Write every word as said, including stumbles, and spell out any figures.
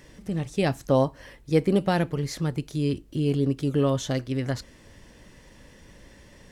Την αρχή αυτό, γιατί είναι πάρα πολύ σημαντική η ελληνική γλώσσα και η διδασκαλία.